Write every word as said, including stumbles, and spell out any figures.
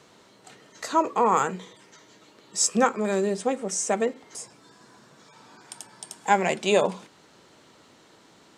Come on. It's not going to do this twenty-four seven. I have an ideal.